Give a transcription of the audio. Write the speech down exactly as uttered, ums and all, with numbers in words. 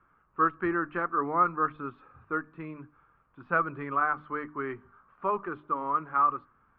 First Peter chapter one, verses thirteen to seventeen. Last week we focused on how to